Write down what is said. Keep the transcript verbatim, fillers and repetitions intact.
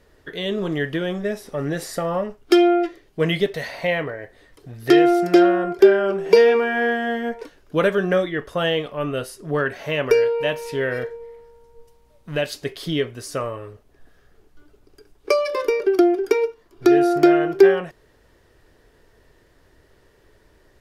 In when you're doing this on this song, when you get to hammer, this nine pound hammer, whatever note you're playing on the word hammer, that's your, that's the key of the song. This nine pound